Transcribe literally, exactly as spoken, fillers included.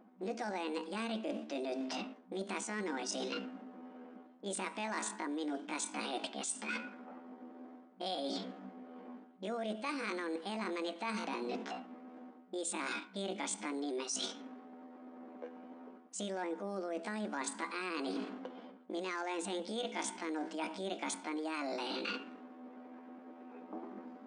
Nyt olen järkyttynyt. Mitä sanoisin? Isä, pelasta minut tästä hetkestä. Ei. Juuri tähän on elämäni tähdännyt. Isä, kirkasta nimesi. Silloin kuului taivaasta ääni. Minä olen sen kirkastanut ja kirkastan jälleen.